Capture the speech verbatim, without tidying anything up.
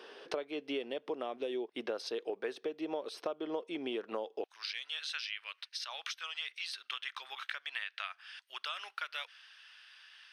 tragedije ne ponavljaju i da se obezbedimo stabilno i mirno okruženje za život, saopšteno je iz Dodikovog kabineta. U danu kada